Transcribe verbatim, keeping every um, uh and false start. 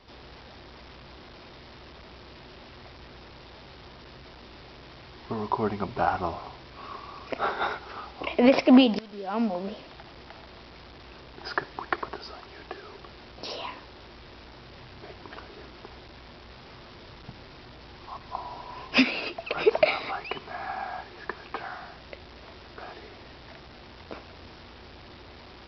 We're recording a battle. This could be a D V R movie. This could, we could put this on YouTube. Yeah. Make millions. Uh-oh. Fred's not liking that. He's gonna turn. Ready?